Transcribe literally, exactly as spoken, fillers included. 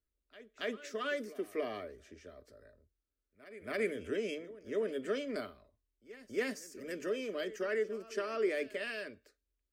I tried to fly, she shouts at him. Not in a dream. You're in a dream now. Yes, in a dream. I tried it with Charlie. I can't.